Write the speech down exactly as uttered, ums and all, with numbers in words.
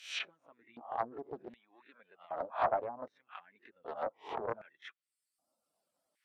സമിതി അംഗത്വത്തിന് യോഗ്യമല്ലെന്നാണ് പരാമർശം കാണിക്കുന്നതെന്ന് തുറന്നടിച്ചു.